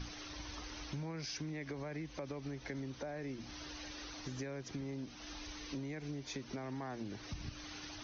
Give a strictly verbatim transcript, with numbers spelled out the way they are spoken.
Можешь мне говорить подобный комментарий, сделать мне нервничать нормально.